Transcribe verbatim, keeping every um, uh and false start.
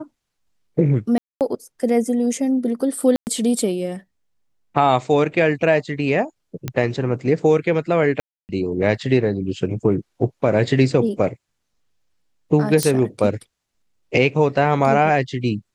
मेरे को उसका रेजोल्यूशन बिल्कुल फुल एचडी चाहिए। हाँ, फोर के अल्ट्रा एच डी है। टेंशन मत लिए, फोर के मतलब अल्ट्रा एच डी हो गया, एच डी रेजोल्यूशन फुल ऊपर, एच डी से ठीक। ऊपर, टू के से भी अच्छा ऊपर। ठीक। एक होता है ठीक हमारा है। H D,